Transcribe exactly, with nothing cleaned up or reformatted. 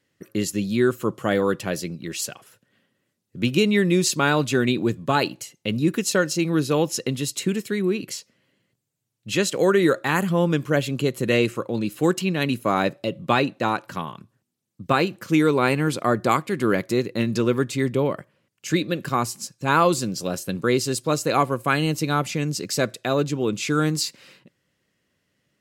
is the year for prioritizing yourself. Begin your new smile journey with Byte, and you could start seeing results in just two to three weeks. Just order your at-home impression kit today for only fourteen ninety-five at byte dot com. Byte clear aligners are doctor-directed and delivered to your door. Treatment costs thousands less than braces, plus they offer financing options, accept eligible insurance.